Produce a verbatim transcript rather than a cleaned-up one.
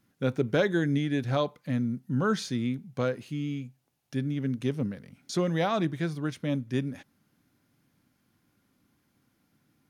that the beggar needed help and mercy, but he didn't even give him any. So in reality, because the rich man didn't